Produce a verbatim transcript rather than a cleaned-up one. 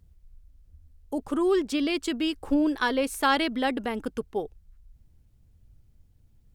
उखरूल जि'ले च बी खून आह्‌ले सारे ब्लड बैंक तुप्पो